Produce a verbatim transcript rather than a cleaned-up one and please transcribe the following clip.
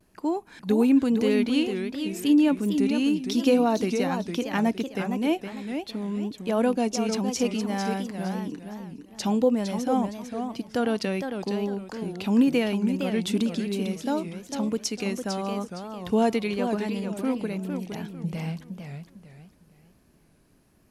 노인분들이, 노인분들이 시니어 분들이 기계화되지 기계화 않기, 않았기 때문에, 때문에 좀 여러 가지 여러 정책이나, 가지 그런 정보 면에서 뒤떨어져 있고 그 격리되어 있는 것을 줄이기 위해서 정부 측에서 도와드리려고 하는 프로그램입니다. 네.